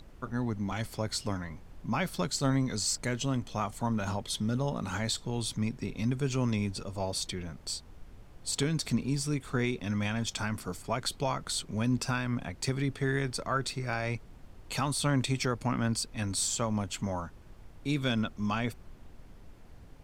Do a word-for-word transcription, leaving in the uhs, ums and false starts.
Partner with MyFlex Learning. MyFlex Learning is a scheduling platform that helps middle and high schools meet the individual needs of all students. Students can easily create and manage time for flex blocks, win time, activity periods, R T I, counselor and teacher appointments, and so much more. Even My